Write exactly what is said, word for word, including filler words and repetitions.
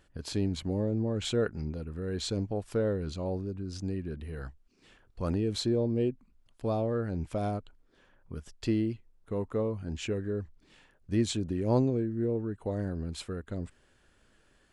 It seems more and more certain that a very simple fare is all that is needed here. Plenty of seal meat, flour, and fat, with tea, cocoa, and sugar. These are the only real requirements for a comfortable